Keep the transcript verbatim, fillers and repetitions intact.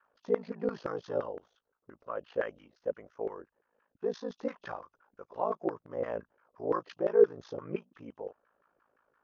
"To introduce ourselves," replied Shaggy, stepping forward. "This is Tick-Tock, the Clockwork Man, who works better than some meat people."